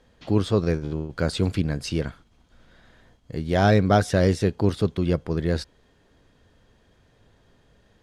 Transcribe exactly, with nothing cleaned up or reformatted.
curso de educación financiera. Ya en base a ese curso tú ya podrías